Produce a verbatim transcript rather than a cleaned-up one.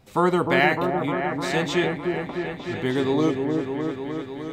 Further back, you cinch it, the bigger the loop.